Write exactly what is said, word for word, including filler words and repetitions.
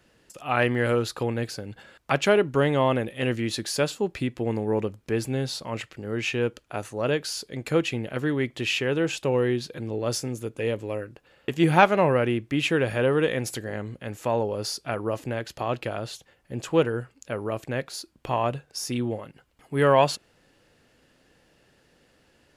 I'm your host, Cole Nixon. I try to bring on and interview successful people in the world of business, entrepreneurship, athletics, and coaching every week to share their stories and the lessons that they have learned. If you haven't already, be sure to head over to Instagram and follow us at Roughnecks Podcast and Twitter at Roughnecks Pod C one. We are also